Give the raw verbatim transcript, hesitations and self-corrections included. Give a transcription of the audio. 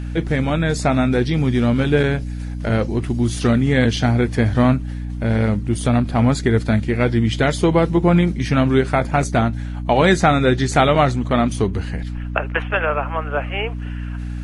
پیمان سنندجی مدیرعامل اتوبوسرانی شهر تهران دوستانم تماس گرفتن که قدری بیشتر صحبت بکنیم. ایشون هم روی خط هستن. آقای سنندجی سلام عرض میکنم، صبح بخیر. بسم الله الرحمن الرحیم.